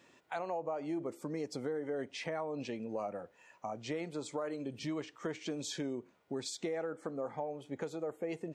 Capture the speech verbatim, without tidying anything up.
I don't know about you, but for me it's a very, very challenging letter. Uh, James is writing to Jewish Christians who were scattered from their homes because of their faith in